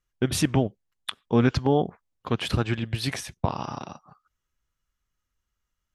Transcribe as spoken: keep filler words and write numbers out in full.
Même si, bon, honnêtement, quand tu traduis les musiques, c'est pas,